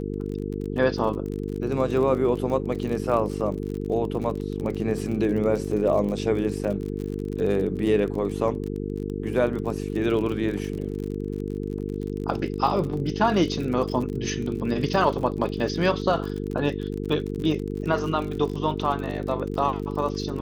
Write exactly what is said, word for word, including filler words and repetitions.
Evet abi. Dedim acaba bir otomat makinesi alsam, o otomat makinesini de üniversitede anlaşabilirsem e, bir yere koysam güzel bir pasif gelir olur diye düşünüyorum. Abi, abi bu bir tane için mi düşündün bunu? Bir tane otomat makinesi mi, yoksa hani bir en azından bir dokuz on tane ya da daha fazla için